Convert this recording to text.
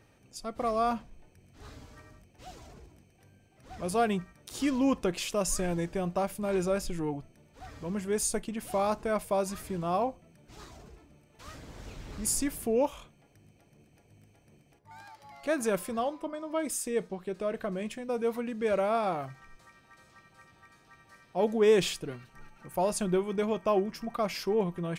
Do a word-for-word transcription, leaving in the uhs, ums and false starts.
Sai pra lá. Mas olhem, que luta que está sendo em tentar finalizar esse jogo. Vamos ver se isso aqui de fato é a fase final. E se for... Quer dizer, a final também não vai ser, porque teoricamente eu ainda devo liberar algo extra. Eu falo assim, eu devo derrotar o último cachorro que nós